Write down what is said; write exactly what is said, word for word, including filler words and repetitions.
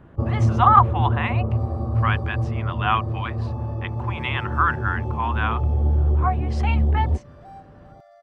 "This is awful, Hank!" cried Betsy in a loud voice, and Queen Anne heard her and called out, "Are you safe, Betsy?"